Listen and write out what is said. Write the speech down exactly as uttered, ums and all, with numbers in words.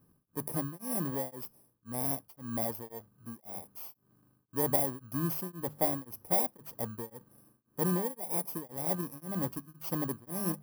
The command was not to muzzle the ox, thereby reducing the farmer's profits a bit, but in order to actually allow the animal to eat some of the grain